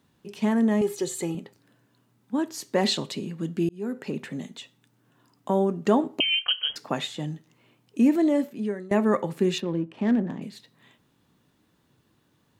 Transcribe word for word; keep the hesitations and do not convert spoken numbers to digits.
canonized a saint, what specialty would be your patronage? Oh, don't this question, even if you're never officially canonized.